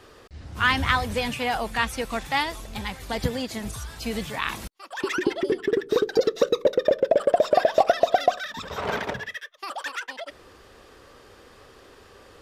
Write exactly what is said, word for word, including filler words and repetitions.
I'm Alexandria Ocasio-Cortez, and I pledge allegiance to the draft.